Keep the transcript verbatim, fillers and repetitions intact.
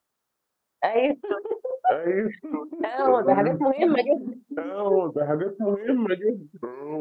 أيوه. أيوه. آه، ده حاجات مهمة جدًا. آه، ده حاجات مهمة جدًا. آه.